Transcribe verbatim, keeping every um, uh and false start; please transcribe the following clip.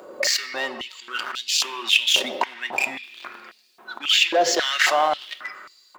semaine, découvrir plein de choses, j'en suis convaincu. Ursula Serafin,